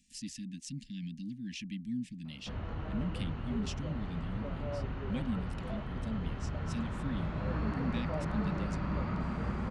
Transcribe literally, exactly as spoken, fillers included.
He said that sometime a deliverer should be born for the nation, a new king even stronger than the old ones, mighty enough to conquer its enemies, set it free, and bring back the splendid days of old.